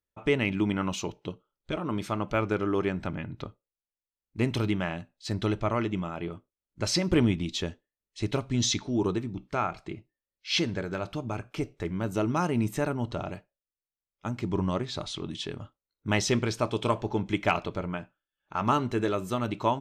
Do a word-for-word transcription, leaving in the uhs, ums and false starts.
appena illuminano sotto, però non mi fanno perdere l'orientamento. Dentro di me sento le parole di Mario. Da sempre mi dice: sei troppo insicuro, devi buttarti, scendere dalla tua barchetta in mezzo al mare e iniziare a nuotare. Anche Bruno Risas lo diceva. Ma è sempre stato troppo complicato per me. Amante della zona di comfort,